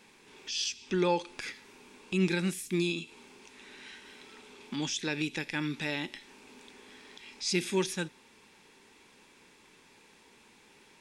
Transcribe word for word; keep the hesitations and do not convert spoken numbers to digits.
Sploc ingrănsni, moș la vita campè, se forse